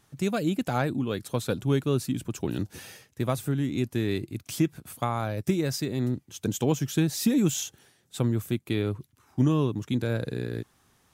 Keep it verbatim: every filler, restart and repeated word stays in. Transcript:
Det var ikke dig, Ulrik, trods alt. Du har ikke været i Sirius-patruljen. Det var selvfølgelig et, et klip fra D R-serien, den store succes Sirius, som jo fik hundrede, måske endda